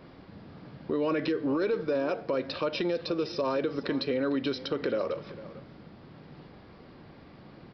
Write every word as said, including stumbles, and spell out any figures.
We want to get rid of that by touching it to the side of the container we just took it out of.